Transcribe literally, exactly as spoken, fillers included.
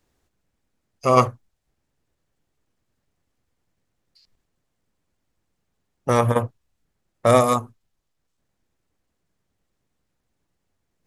اه اه اه اه